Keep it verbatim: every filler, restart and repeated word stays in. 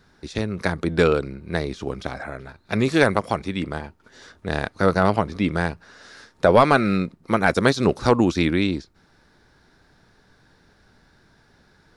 เช่นการไปเดินในสวนสาธารณะอันนี้คือการพักผ่อนที่ดีมากนะฮะเป็นการพักผ่อนที่ดีมากแต่ว่ามันมันอาจจะไม่สนุกเท่าดูซีรีส์